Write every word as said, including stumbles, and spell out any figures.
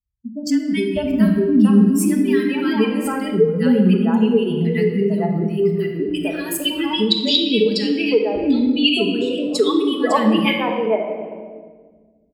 जब मैं देखता हूँ कि म्यूजियम में आने वाले विजिटर दाई में निकली मेरी कलाकृतियों को देखकर इतिहास के प्रति जोशीले हो जाते हैं, तो मेरी मशीन चौंकनी हो जाती है।